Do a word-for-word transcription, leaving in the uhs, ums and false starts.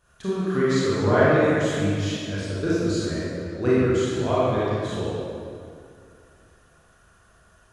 to increase the variety of your speech as the businessman labors to augment its goal.